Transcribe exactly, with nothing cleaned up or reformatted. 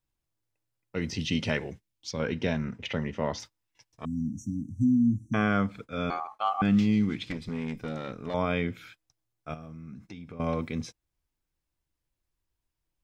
O T G cable. So again, extremely fast. Um, so we have a menu which gives me the live um, debug and